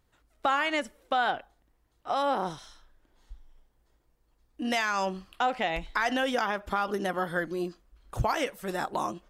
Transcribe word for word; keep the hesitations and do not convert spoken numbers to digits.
Fine as fuck. Ugh. Now, okay. I know y'all have probably never heard me quiet for that long.